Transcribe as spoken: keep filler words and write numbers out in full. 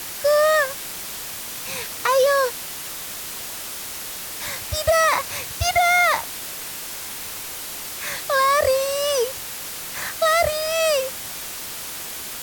Aku. Ayo. Tidak, tidak. Lari. Lari.